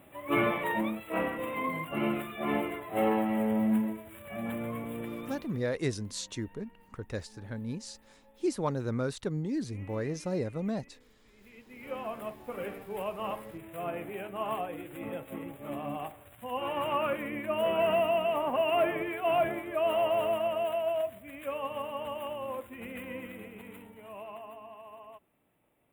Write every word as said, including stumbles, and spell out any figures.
Vladimir isn't stupid, protested her niece. He's one of the most amusing boys I ever met.